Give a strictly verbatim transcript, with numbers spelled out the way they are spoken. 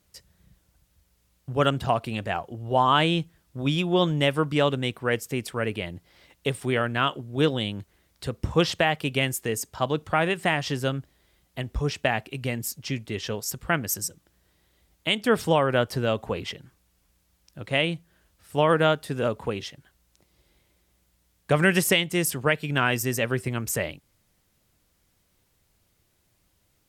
what I'm talking about. Why we will never be able to make red states red again if we are not willing to push back against this public-private fascism and push back against judicial supremacism. Enter Florida to the equation. Okay? Florida to the equation. Governor DeSantis recognizes everything I'm saying.